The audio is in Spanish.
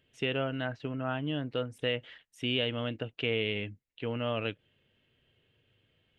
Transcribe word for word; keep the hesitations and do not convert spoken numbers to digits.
hicieron hace unos años, entonces sí, hay momentos que, que uno